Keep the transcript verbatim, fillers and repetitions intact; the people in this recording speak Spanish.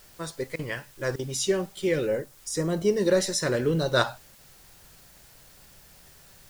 Más pequeña, la división Keeler se mantiene gracias a la luna Da.